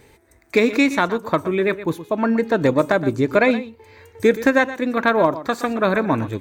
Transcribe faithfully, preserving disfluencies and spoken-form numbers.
कहीं कहीं साधु खटुली पुष्पमंडित देवता विजे कराई तीर्थयात्री अर्थ संग्रह में मनोयोग